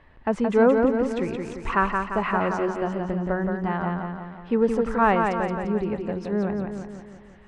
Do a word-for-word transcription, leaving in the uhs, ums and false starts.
As he drove through the streets, past the houses that had been burned down, he was surprised by the beauty of those ruins.